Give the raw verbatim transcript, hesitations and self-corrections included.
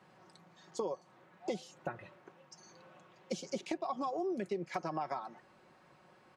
So, ich danke. Ich, ich kippe auch mal um mit dem Katamaran.